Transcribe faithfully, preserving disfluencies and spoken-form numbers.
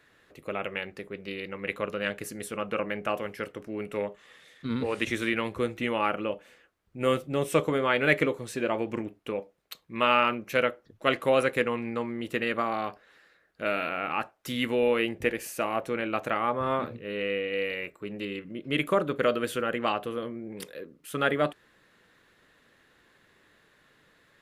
particolarmente, quindi non mi ricordo neanche se mi sono addormentato a un certo punto mm. o ho deciso di non continuarlo. Non, non so come mai, non è che lo consideravo brutto, ma c'era qualcosa che non, non mi teneva uh, attivo e interessato nella trama, mm. e quindi mi, mi ricordo però dove sono arrivato. Sono arrivato